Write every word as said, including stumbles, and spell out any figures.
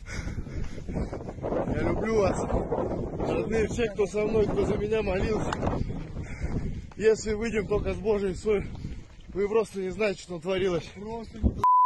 Я люблю вас. Родные, все, кто со мной, кто за меня молился. Если выйдем только с Божьей, вы просто не знаете, что творилось.